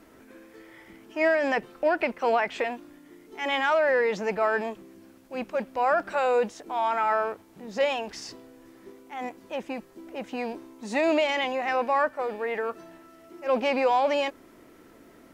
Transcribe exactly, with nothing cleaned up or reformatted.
Here in the orchid collection and in other areas of the garden, we put barcodes on our zincs, and if you, if you zoom in and you have a barcode reader, it'll give you all the